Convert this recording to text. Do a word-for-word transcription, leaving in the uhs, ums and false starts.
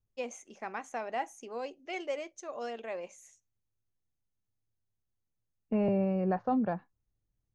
es y jamás sabrás si voy del derecho o del revés. Eh, la sombra.